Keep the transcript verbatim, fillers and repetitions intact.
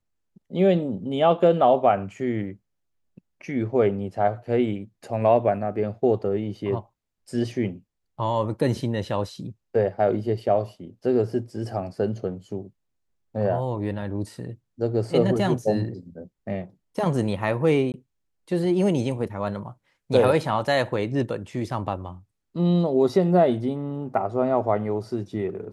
因为你要跟老板去聚会，你才可以从老板那边获得一些哦资讯，哦，更新的消息。对，还有一些消息，这个是职场生存术。对呀，哦，原来如此。这个哎，那这社会是样子，公平的。哎，这样子你还会，就是因为你已经回台湾了嘛，你还对，会想要再回日本去上班吗？嗯，我现在已经打算要环游世界了，